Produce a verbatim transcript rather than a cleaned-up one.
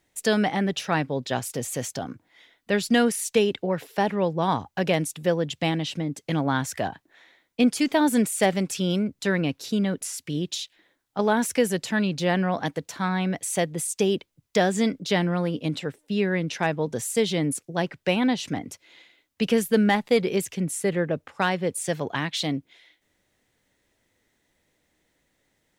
system and the tribal justice system. There's no state or federal law against village banishment in Alaska. In two thousand seventeen, during a keynote speech, Alaska's Attorney General at the time said the state doesn't generally interfere in tribal decisions like banishment because the method is considered a private civil action.